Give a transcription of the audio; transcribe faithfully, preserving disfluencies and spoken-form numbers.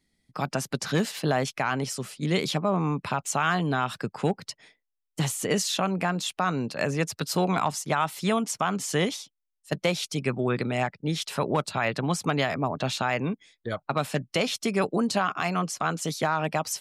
Gott, das betrifft vielleicht gar nicht so viele. Ich habe aber ein paar Zahlen nachgeguckt. Das ist schon ganz spannend. Also jetzt bezogen aufs Jahr vierundzwanzig, Verdächtige wohlgemerkt, nicht Verurteilte, muss man ja immer unterscheiden. Ja. Aber Verdächtige unter einundzwanzig Jahre gab es